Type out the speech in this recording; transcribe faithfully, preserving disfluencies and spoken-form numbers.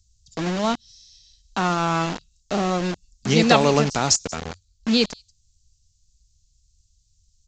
spomenula. A, um, nie je to ale len tá strana. Nie je to